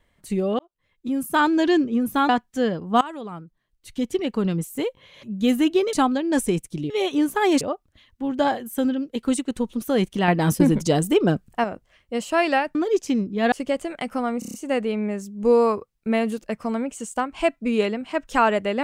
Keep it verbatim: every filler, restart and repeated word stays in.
atıyor. İnsanların, insan yarattığı, var olan tüketim ekonomisi gezegenin yaşamlarını nasıl etkiliyor? Ve insan yaşıyor. Burada sanırım ekolojik ve toplumsal etkilerden söz edeceğiz değil mi? Evet. Ya şöyle, onlar için yarat- tüketim ekonomisi dediğimiz bu mevcut ekonomik sistem hep büyüyelim, hep kar edelim.